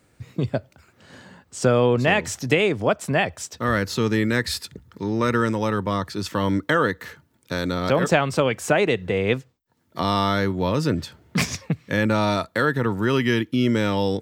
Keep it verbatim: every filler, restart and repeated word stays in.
Yeah. So, so next, Dave, what's next? All right. So the next letter in the letterbox is from Eric. And uh, Don't er- sound so excited, Dave. I wasn't. And uh, Eric had a really good email